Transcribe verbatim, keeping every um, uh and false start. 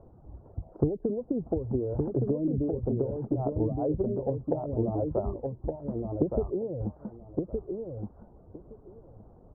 So what you're looking for here so is going to be if the door is not rising or falling on its own. If it is, if it is,